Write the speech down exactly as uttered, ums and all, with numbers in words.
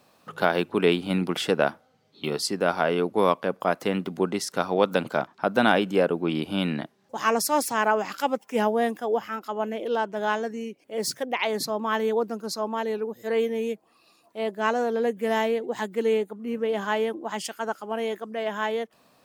marka ay ku leeyihiin bulshada iyo sida ay uga qayb qaateen dib u dhiska wadanka haddana ay diyaar ugu yihiin. waxaa la soo saaraa wax qabadkii haweenka waxaan qabanay ilaa dagaaladii iska dhacay Soomaaliya wadanka Soomaaliya lagu xireeyay ee gaalada lala galaayay waxa galay gabdhihii bay ahaayeen waxa shaqada qabanay gabdhay ahaayeen